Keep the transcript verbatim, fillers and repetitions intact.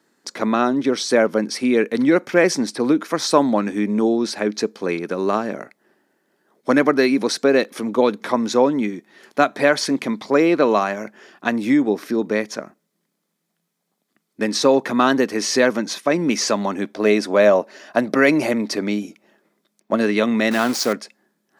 Command your servants here in your presence to look for someone who knows how to play the lyre. Whenever the evil spirit from God comes on you, that person can play the lyre and you will feel better. Then Saul commanded his servants, find me someone who plays well and bring him to me. One of the young men answered,